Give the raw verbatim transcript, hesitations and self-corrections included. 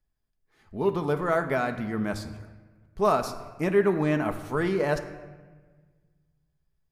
We'll deliver our guide to your messenger. Plus, enter to win a free S